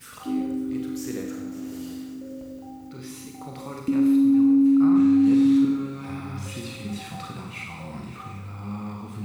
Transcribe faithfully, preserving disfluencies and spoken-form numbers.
Et toutes ces lettres. Dossier contrôle C A F numéro un. Lettre, c'est définitif entrée d'argent, livret A, revenu